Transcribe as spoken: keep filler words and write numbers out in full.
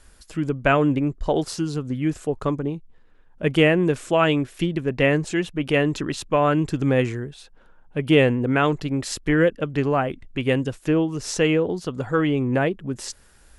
through the bounding pulses of the youthful company. Again, the flying feet of the dancers began to respond to the measures. Again, the mounting spirit of delight began to fill the sails of the hurrying night with